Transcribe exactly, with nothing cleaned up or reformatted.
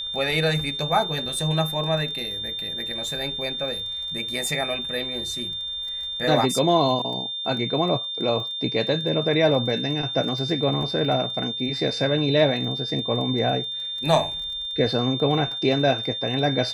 puede ir a distintos bancos. Entonces es una forma de que, de que, de que no se den cuenta de, de quién se ganó el premio en sí. Pero aquí así, como, aquí como los, los tiquetes de lotería los venden hasta, no sé si conoce la franquicia seven eleven, no sé si en Colombia hay. No. Que son como unas tiendas que están en las gasolineras